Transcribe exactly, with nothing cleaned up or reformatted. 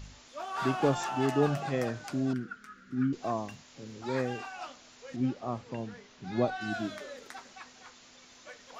because they don't care who we are and where we are from and what we do.